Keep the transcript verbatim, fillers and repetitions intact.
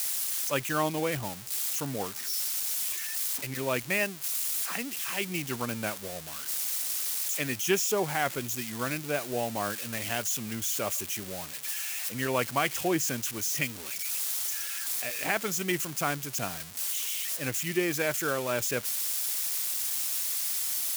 Like you're on the way home from work and you're like, man, I, I need to run in that Walmart. And it just so happens that you run into that Walmart and they have some new stuff that you wanted. And you're like, my toy sense was tingling. It happens to me from time to time. And a few days after our last episode,